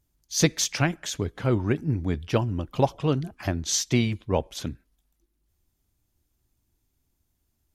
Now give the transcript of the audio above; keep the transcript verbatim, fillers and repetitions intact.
Six tracks were co-written with John McLaughlin and Steve Robson.